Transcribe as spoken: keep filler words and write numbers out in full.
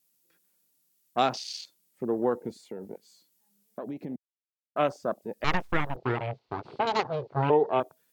us for the work of service. That we can us up to grow up